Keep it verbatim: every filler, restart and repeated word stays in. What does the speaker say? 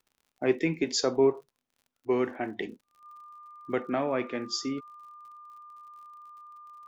I think it's about bird hunting, but now I can see